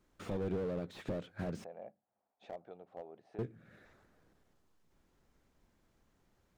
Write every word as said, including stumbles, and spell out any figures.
favori olarak çıkar her sene. Şampiyonluk favorisi.